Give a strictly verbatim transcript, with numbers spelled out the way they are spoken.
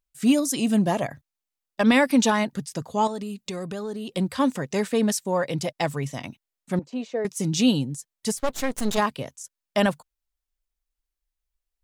feels even better. American Giant puts the quality, durability, and comfort they're famous for into everything, from t-shirts and jeans to sweatshirts and jackets, and of course,